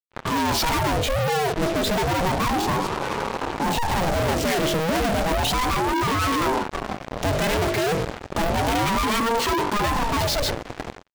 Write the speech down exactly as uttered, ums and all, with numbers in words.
Tenemos que